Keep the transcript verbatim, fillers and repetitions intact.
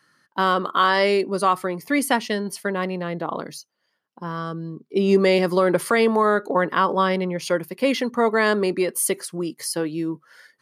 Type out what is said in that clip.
Um, I was offering three sessions for ninety-nine dollars. Um, you may have learned a framework or an outline in your certification program. Maybe it's six weeks. So you